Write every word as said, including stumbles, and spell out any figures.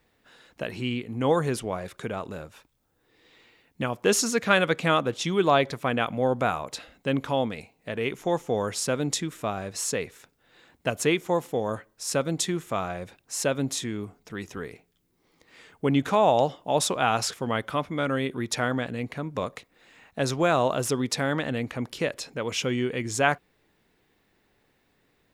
that he nor his wife could outlive. Now, if this is the kind of account that you would like to find out more about, then call me at eight four four, seven two five, S A F E. That's eight four four, seven two five, seven two three three. When you call, also ask for my complimentary retirement and income book, as well as the retirement and income kit that will show you exactly